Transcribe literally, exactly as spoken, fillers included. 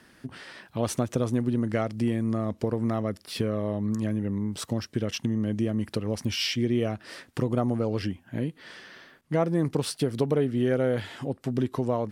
Ale snáď teraz nebudeme Guardian porovnávať, ja neviem, s konšpiračnými médiami, ktoré vlastne šíria programové lži. Hej? Guardian proste v dobrej viere odpublikoval